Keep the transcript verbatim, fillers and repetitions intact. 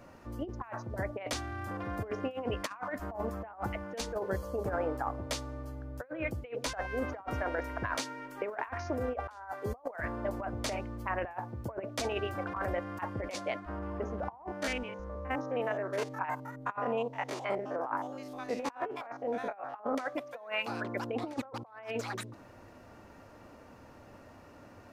detached market, we're seeing the average home sell at just over two million dollars. Earlier today, we saw new jobs numbers come out. They were actually uh, lower than what Bank of Canada or the Canadian economists had predicted. This is all pointing to potentially another rate cut happening at the end of July. So if you have any questions about how the market's going, or you're thinking about buying,